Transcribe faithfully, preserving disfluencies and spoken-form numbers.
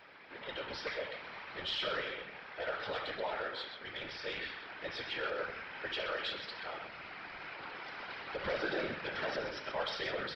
Indo-Pacific, ensuring that our collective waters remain safe and secure for generations to come. The President, the presence of our sailors